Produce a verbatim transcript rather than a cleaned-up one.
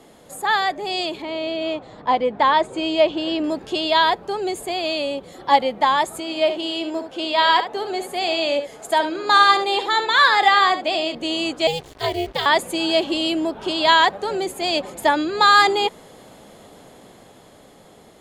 साधे हैं अरदास यही मुखिया तुमसे, अरदास यही मुखिया तुमसे, सम्मान हमारा दे दीजिए। अरदास यही मुखिया तुमसे, सम्मान